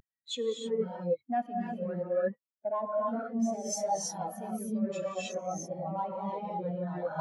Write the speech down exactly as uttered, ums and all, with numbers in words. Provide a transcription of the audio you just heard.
She replied, Nothing, my lord, but I could not be satisfied save your lordship while I had you in my